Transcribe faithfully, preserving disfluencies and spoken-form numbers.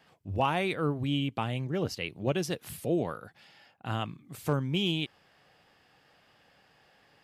Why are we buying real estate? What is it for? Um, for me,